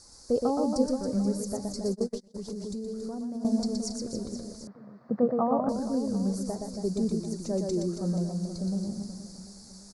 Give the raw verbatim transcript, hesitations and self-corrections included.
They all differ in respect to the worship which is due from man to his Creator, but they all agree in respect to the duties which are due from man to man.